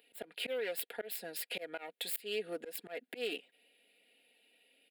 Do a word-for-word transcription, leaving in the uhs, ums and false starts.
Some curious persons came out to see who this might be.